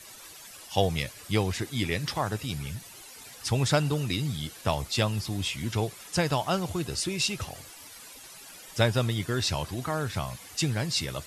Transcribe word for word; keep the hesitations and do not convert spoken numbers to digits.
后面又是一连串的地名，从山东临沂到江苏徐州，再到安徽的睢溪口，在这么一根小竹竿上竟然写了